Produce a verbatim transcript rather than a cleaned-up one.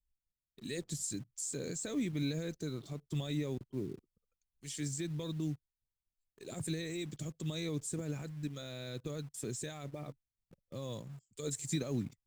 اللي هي بتس- تسوي باللي هي تحط ميه وت... مش في الزيت برضو. عارف اللي هي ايه، بتحط ميه وتسيبها لحد ما تقعد في ساعه بقى. اه، تقعد كتير قوي.